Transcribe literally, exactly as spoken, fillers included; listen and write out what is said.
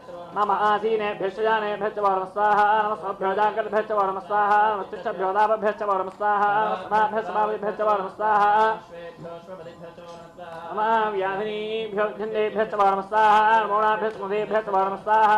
नम आसीनेभ्यश्च जानेभ्यश्च वरम स्वाहा नमस्भ्यो जागृभ्यश्च वरम स्वाहा नमस्तिष्ठभ्यो दाभ्यश्च वरम स्वाहा नमस्माभ्यश्च भावेभ्यश्च वरम स्वाहा नमः व्याधिनीभ्यो झण्डेभ्यश्च वरम स्वाहा नमोनाभ्यश्च मुदेभ्यश्च वरम स्वाहा